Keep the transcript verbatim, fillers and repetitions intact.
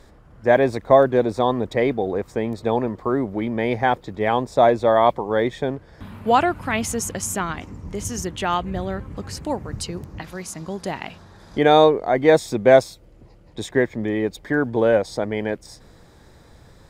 that is a card that is on the table. If things don't improve, we may have to downsize our operation. Water crisis aside, this is a job Miller looks forward to every single day. You know, I guess the best description would be it's pure bliss. I mean, it's